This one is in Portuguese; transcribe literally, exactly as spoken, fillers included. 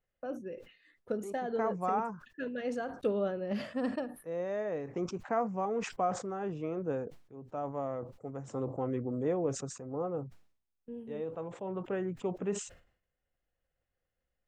fazer. Quando Tem você é que adolescente, cavar, você fica mais à toa, né? é, tem que cavar um espaço na agenda. Eu tava conversando com um amigo meu essa semana, e aí Uhum. eu tava falando pra ele que eu preciso